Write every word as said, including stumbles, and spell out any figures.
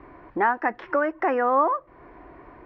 なんか聞こえっかよ。